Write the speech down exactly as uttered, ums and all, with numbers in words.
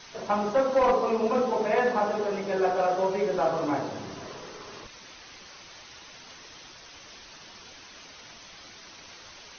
हम सबको और पूरी उम्मत को फैज़ हासिल करने की अल्लाह ताला तौफीक अता फरमाए।